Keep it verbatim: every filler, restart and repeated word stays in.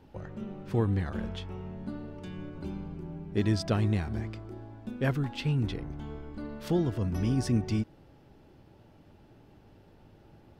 for marriage. It is dynamic, ever-changing, full of amazing details.